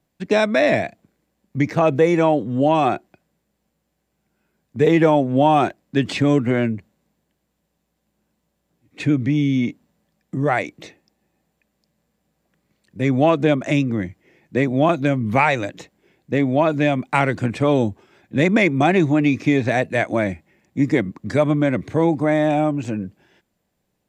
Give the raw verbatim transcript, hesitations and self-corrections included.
got mad because they don't want they don't want the children to be right. They want them angry. They want them violent. They want them out of control. They make money when these kids act that way. You get governmental programs and